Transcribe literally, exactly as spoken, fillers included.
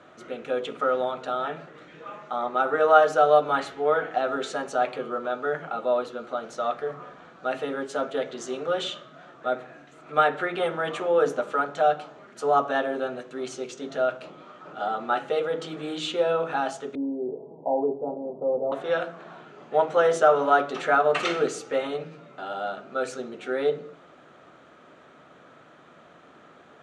He's been coaching for a long time. Um, I realized I love my sport ever since I could remember. I've always been playing soccer. My favorite subject is English. My, my pregame ritual is the front tuck. It's a lot better than the three sixty tuck. Uh, my favorite T V show has to be Always Sunny in Philadelphia. One place I would like to travel to is Spain, uh, mostly Madrid.